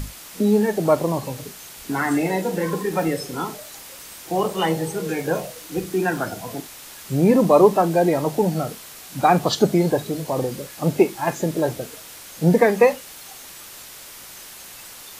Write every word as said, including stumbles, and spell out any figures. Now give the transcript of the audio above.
ఈయనైతే butter note ఉంటుంది. నా నేనైతే బ్రెడ్ ప్రిఫర్ చేస్తున్నా, four slices bread with peanut butter. Okay, మీరు బరువు తగ్గాలి అనుకుంటున్నారు, దాని ఫస్ట్ తిని టెస్ట్ పడదు, అంతే, యాజ్ సింపుల్ యాజ్ దట్. ఎందుకంటే